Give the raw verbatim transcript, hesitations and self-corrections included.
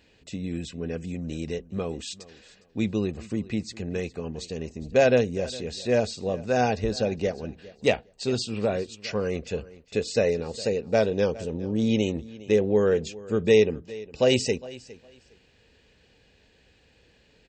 to use whenever you need it most. We believe a free pizza can make almost anything better. Yes, yes, yes. Love that. Here's how to get one. Yeah, so this is what I was trying to, to say, and I'll say it better now because I'm reading their words verbatim. Place a